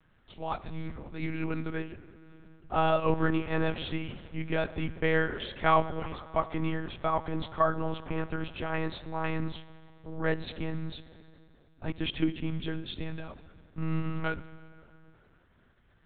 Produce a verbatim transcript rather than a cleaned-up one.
SWAT team, they usually win the division. Uh, over in the N F C, you got the Bears, Cowboys, Buccaneers, Falcons, Cardinals, Panthers, Giants, Lions, Redskins. I think there's two teams there that stand out. Mm,